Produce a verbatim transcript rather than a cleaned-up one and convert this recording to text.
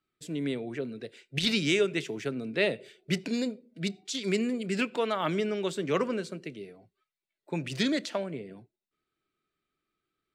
예수님이 오셨는데 미리 예언되시 오셨는데 믿는 믿지 믿는 믿을 거나 안 믿는 것은 여러분의 선택이에요. 그건 믿음의 차원이에요.